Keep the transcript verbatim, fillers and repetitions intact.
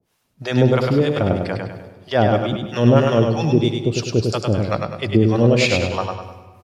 Demografia ebraica. Gli arabi non hanno alcun diritto su questa terra e devono lasciarla.